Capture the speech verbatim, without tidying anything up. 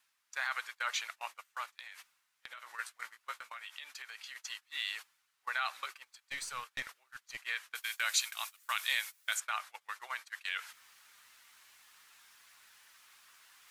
to have a deduction on the front end. In other words, when we put the money into the Q T P, we're not looking to do so in order to get the deduction on the front end. That's not what we're going to get.